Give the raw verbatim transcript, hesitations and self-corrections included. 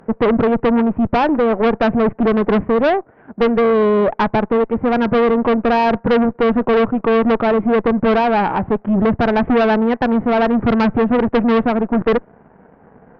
este, un proyecto municipal de Huertas Life Kilómetro Cero, donde aparte de que se van a poder encontrar productos ecológicos locales y de temporada asequibles para la ciudadanía, también se va a dar información sobre estos nuevos agricultores